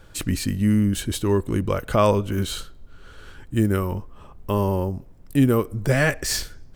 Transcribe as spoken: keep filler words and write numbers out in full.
H B C Us, historically black colleges, you know, um, you know, that's